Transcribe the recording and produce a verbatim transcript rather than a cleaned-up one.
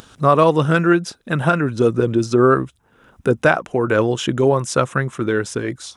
Not all the hundreds and hundreds of them deserved that that poor devil should go on suffering for their sakes.